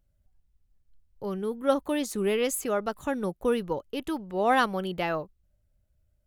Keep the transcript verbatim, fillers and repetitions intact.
অনুগ্ৰহ কৰি জোৰেৰে চিঞৰ বাখৰ নকৰিব। এইটো বৰ আমনিদায়ক।